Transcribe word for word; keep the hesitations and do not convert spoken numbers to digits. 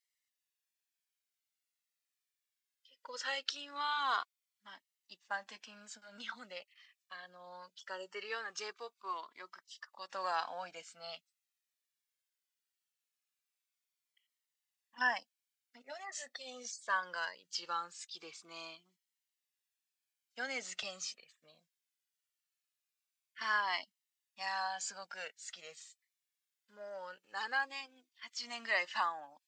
結構最近は、まあ、一般的にその日本で、あの、聞かれてるような J-ポップ をよく聞くことが多いですね。はい。米津玄師さんが一番好きですね。米津玄師ですね。はい。いやー、すごく好きです。もうななねん、はちねんぐらいファンを